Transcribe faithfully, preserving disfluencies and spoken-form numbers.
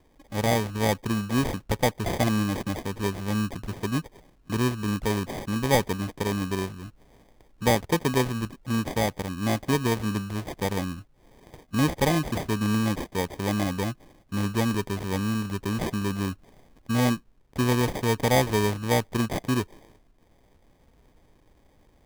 Раз, два, три, десять. Пока ты сам не начнешь в ответ звонить и приходить, дружбы не получится. Не бывает односторонней дружбы. Да, кто-то должен быть инициатором, но ответ должен быть двухсторонний. Мы стараемся сегодня менять ситуацию, ломать, да? Мы идем где-то звоним, где-то ищем людей. Но ты зовешь человека раз, зовешь два, три, четыре.